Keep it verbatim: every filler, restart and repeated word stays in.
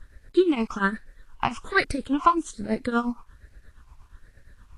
You know, Claire, I've quite taken a fancy to that girl.